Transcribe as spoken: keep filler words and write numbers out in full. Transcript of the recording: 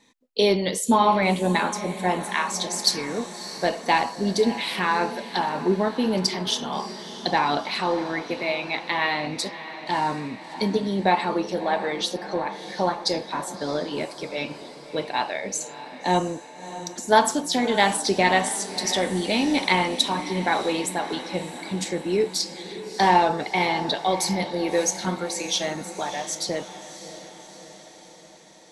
in small random amounts when friends asked us to, but that we didn't have, uh, we weren't being intentional about how we were giving and um, in thinking about how we could leverage the collect collective possibility of giving with others. Um, so that's what started us to get us to start meeting and talking about ways that we can contribute. Um, and ultimately those conversations led us to